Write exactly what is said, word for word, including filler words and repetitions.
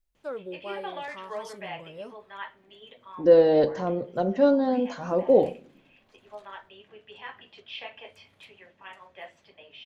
모바일 다 하시는 거예요? 네, 단, 남편은 다 하고